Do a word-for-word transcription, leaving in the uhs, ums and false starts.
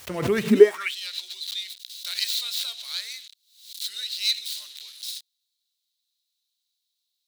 Schon mal durchgelesen durch den Jakobusbrief, da ist was dabei für jeden von uns.